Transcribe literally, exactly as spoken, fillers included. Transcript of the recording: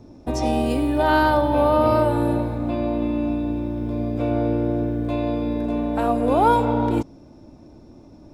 To you I won't, I won't be